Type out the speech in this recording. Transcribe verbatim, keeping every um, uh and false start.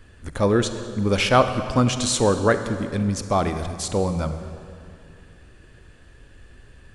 the colors, and with a shout he plunged his sword right through the enemy's body that had stolen them.